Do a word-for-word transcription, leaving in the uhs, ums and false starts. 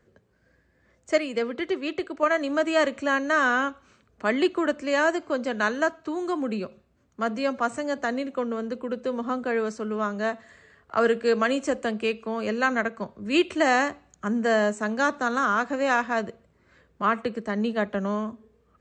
சரி, இதை விட்டுட்டு வீட்டுக்கு போனால் நிம்மதியாக இருக்கலான்னா பள்ளிக்கூடத்துலையாவது கொஞ்சம் நல்லா தூங்க முடியும். மதியம் பசங்க தண்ணீர் கொண்டு வந்து கொடுத்து முகம் கழுவ சொல்லுவாங்க, அவருக்கு மணி சத்தம் கேட்கும், எல்லாம் நடக்கும். வீட்டில் அந்த சங்காத்தம்லாம் ஆகவே ஆகாது. மாட்டுக்கு தண்ணி காட்டணும்,